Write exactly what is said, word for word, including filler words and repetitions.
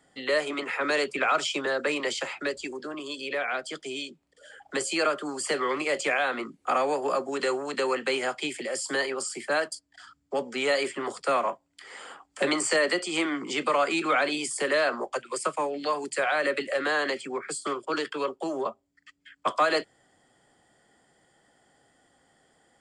الله من حملة العرش ما بين شحمة أذنه إلى عاتقه مسيرة سبعمائة عام. رواه أبو داود والبيهقي في الأسماء والصفات والضياء في المختار. فمن سادتهم جبرائيل عليه السلام، وقد وصفه الله تعالى بالأمانة وحسن الخلق والقوة، فقال